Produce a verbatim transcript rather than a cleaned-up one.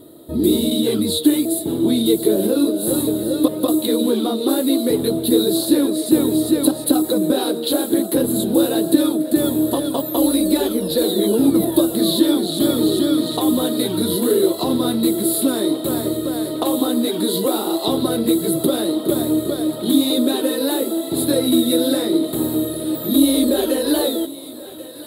Me in these streets, we in cahoots. Fucking with my money, make them killers shoot. Talk, talk about trapping, cause it's what I do. Only God can judge me, who the fuck is you? All my niggas real, all my niggas slang. All my niggas ride, all my niggas bang. You ain't mad at life, stay in your lane. You ain't mad at life.